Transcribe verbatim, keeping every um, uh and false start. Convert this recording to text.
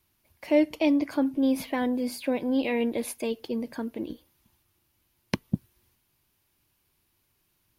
Koch and the company's founders jointly owned a stake in the company.